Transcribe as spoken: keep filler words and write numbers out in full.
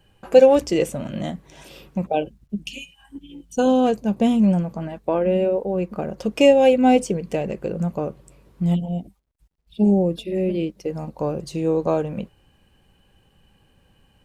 Apple Watch ですもんね。だから、時計がね、そう、便利なのかな。やっぱあれ多いから。時計はいまいちみたいだけど、なんか、ね、そう、ジュエリーってなんか需要があるみ